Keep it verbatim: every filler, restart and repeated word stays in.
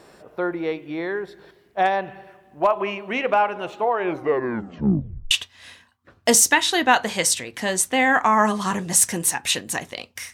thirty-eight years. And what we read about in the story is that especially about the history, because there are a lot of misconceptions, I think.